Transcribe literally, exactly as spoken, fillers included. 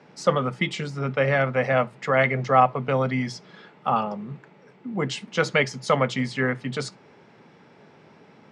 some of the features that they have. They have drag and drop abilities, um, which just makes it so much easier. If you just